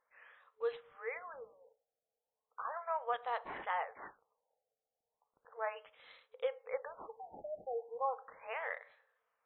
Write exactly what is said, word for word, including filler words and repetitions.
was really, I don't know what that says. Like, it, it basically says that you don't care.